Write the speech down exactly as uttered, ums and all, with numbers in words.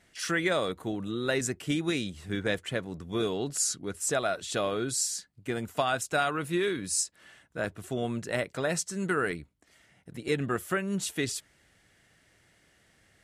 trio called Laser Kiwi, who have travelled the world with sellout shows, giving five-star reviews. They've performed at Glastonbury, at the Edinburgh Fringe Festival,